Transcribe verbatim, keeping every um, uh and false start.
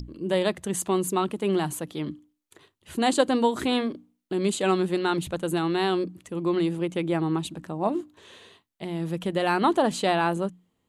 direct response marketing לעסקים. לפני שאתם בורחים, למי שלא מבין מה המשפט הזה אומר, תרגום לעברית יגיע ממש בקרוב. וכדי לענות על השאלה הזאת,